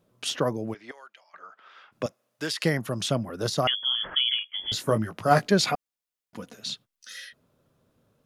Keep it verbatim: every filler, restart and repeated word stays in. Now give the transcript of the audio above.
struggle with your daughter, but this came from somewhere. This is from your practice. How with this?